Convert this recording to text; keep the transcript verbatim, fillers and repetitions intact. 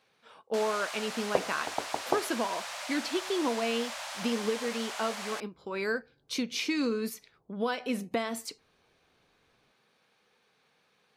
or anything like that. First of all, you're taking away the liberty of your employer to choose what is best